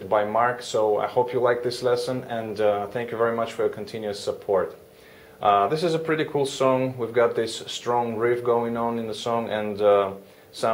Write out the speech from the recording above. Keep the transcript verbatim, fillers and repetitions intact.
by Mark. So I hope you like this lesson, and uh, thank you very much for your continuous support. Uh, this is a pretty cool song. We've got this strong riff going on in the song, and uh,